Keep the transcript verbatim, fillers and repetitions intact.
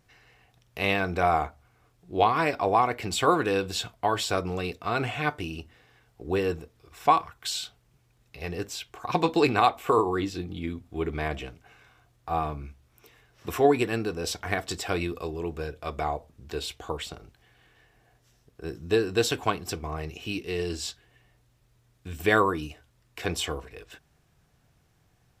and uh, why a lot of conservatives are suddenly unhappy with Fox. And it's probably not for a reason you would imagine. Um, before we get into this, I have to tell you a little bit about this person. Th- this acquaintance of mine, he is very conservative.